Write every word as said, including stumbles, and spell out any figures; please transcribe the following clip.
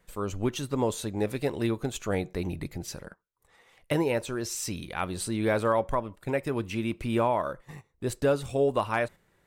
which is the most significant legal constraint they need to consider. And the answer is C. Obviously, you guys are all probably connected with G D P R. This does hold the highest